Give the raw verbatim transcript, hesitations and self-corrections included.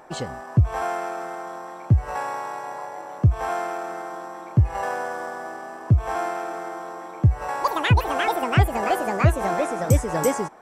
This is a, this is a, this is a, this is a, this is